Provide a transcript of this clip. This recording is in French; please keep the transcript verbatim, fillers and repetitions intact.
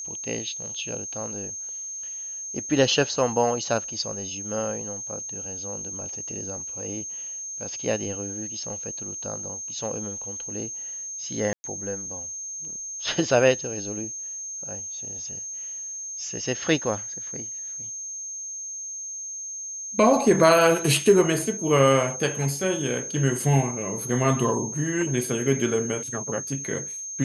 protège, donc tu as le temps de... Et puis les chefs sont bons, ils savent qu'ils sont des humains, ils n'ont pas de raison de maltraiter les employés parce qu'il y a des revues qui sont faites tout le temps, donc ils sont eux-mêmes contrôlés. S'il y a un problème, bon, ça va être résolu. Ouais, c'est c'est- c'est- c'est free quoi, c'est free, c'est free. Bah, ok, bah, je te remercie pour euh, tes conseils euh, qui me font euh, vraiment droit au but. J'essaierai de les mettre en pratique. euh,